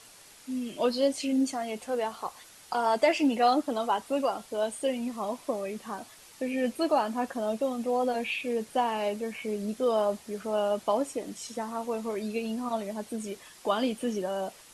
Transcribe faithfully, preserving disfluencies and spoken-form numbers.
嗯，我觉得其实你想的也特别好，呃，但是你刚刚可能把资管和私人银行混为一谈，就是资管它可能更多的是在就是一个比如说保险旗下，它会或者一个银行里面它自己管理自己的